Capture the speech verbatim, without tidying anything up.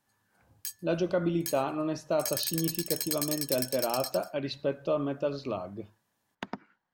La giocabilità non è stata significativamente alterata rispetto a Metal Slug.